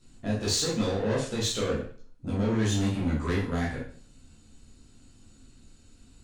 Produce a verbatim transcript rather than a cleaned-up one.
At the signal, off they started. The motor is making a great racket.